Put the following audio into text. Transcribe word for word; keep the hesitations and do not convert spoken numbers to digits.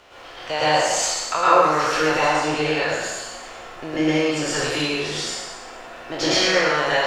That's over three thousand gigas, millions of views. Material that